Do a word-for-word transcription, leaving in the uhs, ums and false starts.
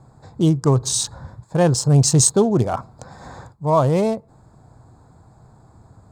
i Guds frälsningshistoria. Vad är